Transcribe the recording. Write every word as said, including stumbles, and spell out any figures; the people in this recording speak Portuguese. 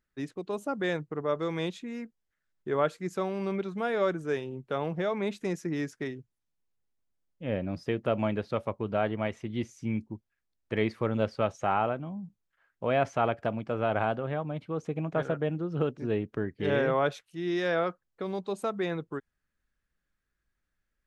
É isso que eu tô sabendo. Provavelmente, eu acho que são números maiores aí. Então, realmente tem esse risco aí. É, não sei o tamanho da sua faculdade, mas se de cinco, três foram da sua sala, não. Ou é a sala que tá muito azarada, ou realmente você que não tá sabendo dos outros aí, É, é, porque eu acho que é o que eu não tô sabendo,